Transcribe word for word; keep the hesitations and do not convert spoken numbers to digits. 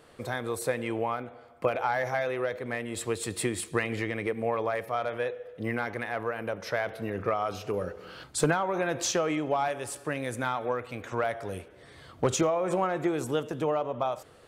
Sometimes they'll send you one, but I highly recommend you switch to two springs. You're gonna get more life out of it, and you're not gonna ever end up trapped in your garage door. So now we're gonna show you why the spring is not working correctly. What you always wanna do is lift the door up about